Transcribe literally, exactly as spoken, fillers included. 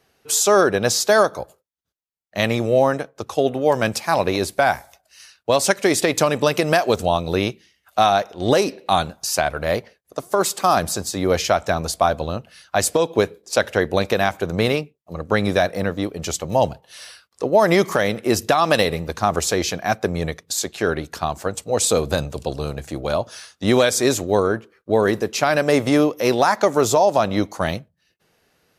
absurd and hysterical. And he warned the Cold War mentality is back. Well, Secretary of State Tony Blinken met with Wang Li uh, late on Saturday for the first time since the U S shot down the spy balloon. I spoke with Secretary Blinken after the meeting. I'm going to bring you that interview in just a moment. The war in Ukraine is dominating the conversation at the Munich Security Conference, more so than the balloon, if you will. The U S is worried, worried that China may view a lack of resolve on Ukraine